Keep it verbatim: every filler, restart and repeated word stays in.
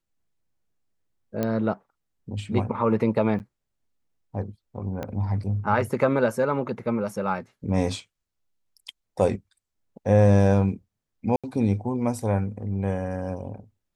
آه لا. مش ليك مهم. محاولتين كمان. حلو، طب نحاجة. عايز تكمل أسئلة ممكن تكمل أسئلة عادي. ماشي. طيب. آم، ممكن يكون مثلا